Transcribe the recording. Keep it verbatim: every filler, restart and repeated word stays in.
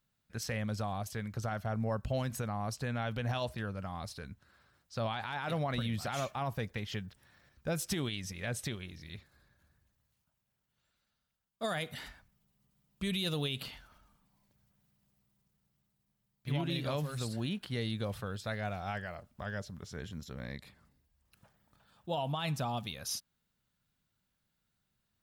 the same as Austin because I've had more points than Austin. I've been healthier than Austin. So I, I, I don't yeah, want to use, I don't, I don't think they should. That's too easy. That's too easy. All right. Beauty of the week. You Beauty of first? the week? Yeah, you go first. I gotta, I gotta, I got some decisions to make. Well, mine's obvious.